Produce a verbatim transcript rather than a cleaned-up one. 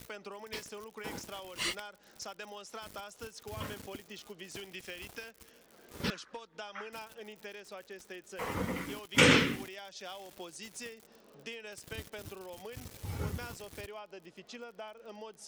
Pentru români este un lucru extraordinar. S-a demonstrat astăzi că oameni politici cu viziuni diferite își pot da mâna în interesul acestei țări. E o victorie uriașă a opoziției, din respect pentru români. Urmează o perioadă dificilă, dar în mod